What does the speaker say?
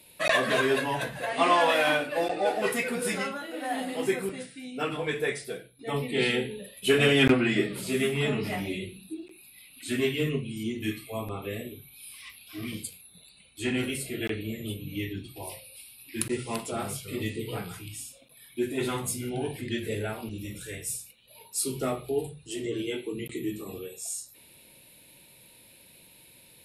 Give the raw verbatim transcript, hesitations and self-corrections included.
Sérieusement? Alors, euh, on, on, on t'écoute, Ziggy. On t'écoute dans le premier texte. Donc, euh, je n'ai rien oublié. Je n'ai rien oublié. Je n'ai rien oublié de toi, ma belle. Oui, je ne risquerai rien oublier de toi, de tes fantasmes et de tes caprices, de tes gentils mots puis de tes larmes de détresse. Sous ta peau, je n'ai rien connu que de tendresse.